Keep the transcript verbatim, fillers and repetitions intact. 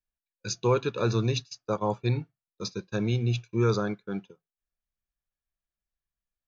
Es deutet also nichts darauf hin, dass der Termin nicht früher sein könnte.